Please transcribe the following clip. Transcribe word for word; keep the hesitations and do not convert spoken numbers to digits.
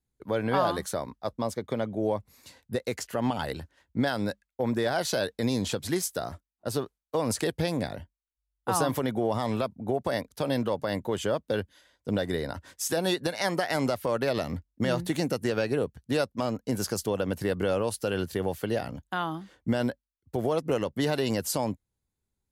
vad det nu ja. är liksom, att man ska kunna gå the extra mile. Men om det är så här en inköpslista, alltså önska er pengar. Och ja. sen får ni gå och handla, gå på en, tar ni en dag på N K och köper de där grejerna. Så den, är, den enda enda fördelen, men mm. jag tycker inte att det väger upp, det är att man inte ska stå där med tre brödrostar eller tre våffeljärn. Ja. Men på vårt bröllop, vi hade inget sånt